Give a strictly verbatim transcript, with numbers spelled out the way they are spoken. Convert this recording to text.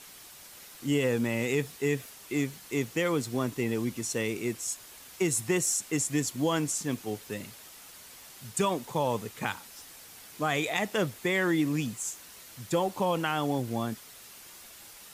Yeah, man. If if if if there was one thing that we could say, it's it's this it's this one simple thing. Don't call the cops. Like at the very least, don't call nine one one.